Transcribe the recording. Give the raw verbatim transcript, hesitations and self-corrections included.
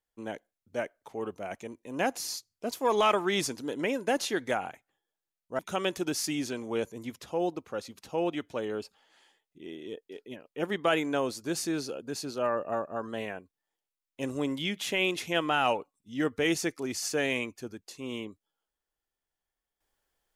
that that quarterback, and and that's that's for a lot of reasons. Man, that's your guy, right? Come into the season with, and you've told the press, you've told your players, you know, everybody knows this is this is our our, our man. And when you change him out, you're basically saying to the team,